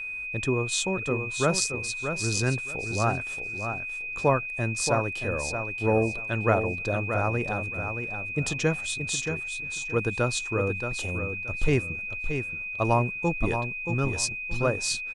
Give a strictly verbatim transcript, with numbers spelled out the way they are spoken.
into a sort into of a restless, sort of restless resentful, resentful life. life. Clark and Clark Sally Carroll, Sally Carroll rolled and rattled down, down Valley, down Avenue, Valley Avenue into Jefferson, into Street, Jefferson Street, where the dust road the dust became road, a, pavement, a pavement along Opiate, along Millicent Place.